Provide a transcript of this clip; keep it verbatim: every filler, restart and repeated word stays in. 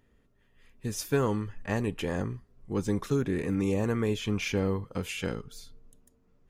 His film "Anijam" was included in the animation Show of Shows.